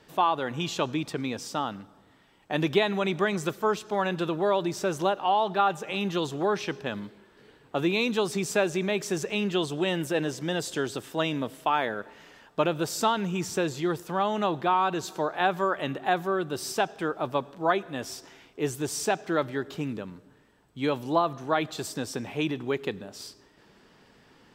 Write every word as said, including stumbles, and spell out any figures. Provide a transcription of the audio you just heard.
Father, and he shall be to me a son. And again, when he brings the firstborn into the world, he says, let all God's angels worship him. Of the angels, he says, he makes his angels winds and his ministers a flame of fire. But of the Son, he says, your throne, O God, is forever and ever. The scepter of uprightness is the scepter of your kingdom. You have loved righteousness and hated wickedness.